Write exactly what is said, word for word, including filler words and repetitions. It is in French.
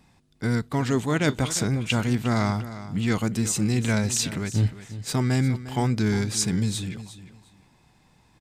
Euh, quand je vois la personne, j'arrive à lui redessiner la silhouette, sans même prendre ses mesures.